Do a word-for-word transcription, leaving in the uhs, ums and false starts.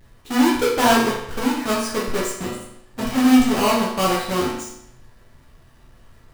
Connect it back with putting household business, attending to all the father's wants.